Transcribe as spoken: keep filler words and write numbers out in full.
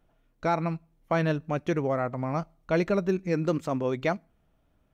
കാരണം ഫൈനൽ മറ്റൊരു പോരാട്ടമാണ്. കളിക്കളത്തിൽ എന്തും സംഭവിക്കാം.